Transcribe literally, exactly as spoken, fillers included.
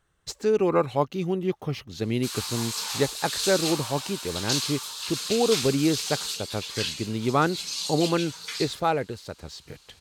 تہٕ rural hockey ہُنٛد یہِ خۄشک زمینی قٕسم، یتھ اکثر روڈ ہاکی تہِ ونان چھِ، چھُ پوٗرٕ ؤرۍ یہِ سخت سطحس پٮ۪ٹھ گِنٛدنہٕ یِوان، عموٗمَن اسفالٹ سطحس پٮ۪ٹھ۔